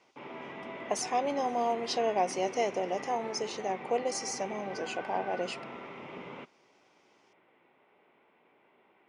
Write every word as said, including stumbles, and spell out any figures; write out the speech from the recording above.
از همین آمار میشه به وضعیت عدالت آموزشی در کل سیستم آموزش و پرورش